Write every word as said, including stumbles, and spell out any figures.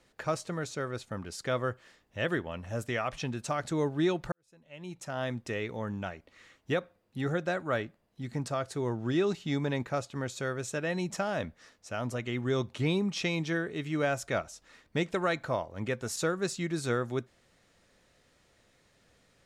customer service from Discover. Everyone has the option to talk to a real person anytime, day or night. Yep, you heard that right. You can talk to a real human in customer service at any time. Sounds like a real game changer if you ask us. Make the right call and get the service you deserve with